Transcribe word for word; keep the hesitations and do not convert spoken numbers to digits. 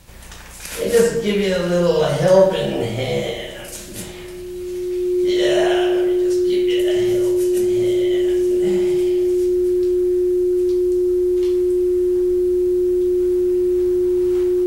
And just give you a little helping hand. Yeah, let me just give you a helping hand.